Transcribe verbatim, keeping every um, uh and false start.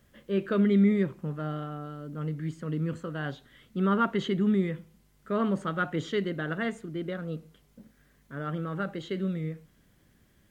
Et comme les murs qu'on va dans les buissons, les murs sauvages, il m'en va pêcher du mur, comme on s'en va pêcher des balresses ou des berniques. Alors il m'en va pêcher du mur.